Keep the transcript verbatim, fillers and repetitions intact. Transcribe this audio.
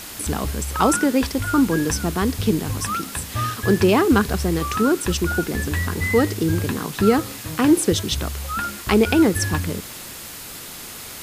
Laufes, ausgerichtet vom Bundesverband Kinderhospiz. Und der macht auf seiner Tour zwischen Koblenz und Frankfurt, eben genau hier, einen Zwischenstopp. Eine Engelsfackel.